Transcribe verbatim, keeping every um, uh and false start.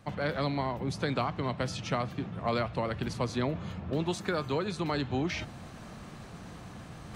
Era uma, um stand-up, uma peça de teatro aleatória que eles faziam. Um dos criadores do Maribush